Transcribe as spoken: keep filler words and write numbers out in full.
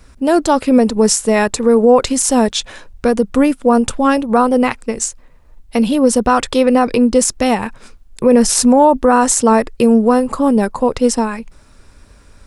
No document was there to reward his search but the brief one twined round the necklace, and he was about giving up in despair when a small brass slide in one corner caught his eye.